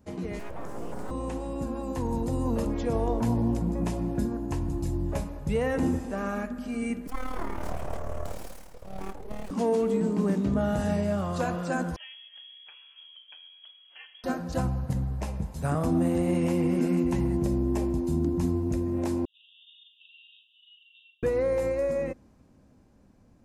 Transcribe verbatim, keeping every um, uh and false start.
Bien aquí, hold you in my arms. Cha cha cha cha, dame.